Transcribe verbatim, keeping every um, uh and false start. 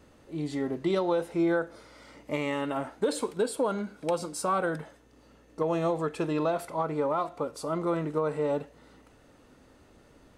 easier to deal with here. And uh, this, this one wasn't soldered going over to the left audio output, so I'm going to go ahead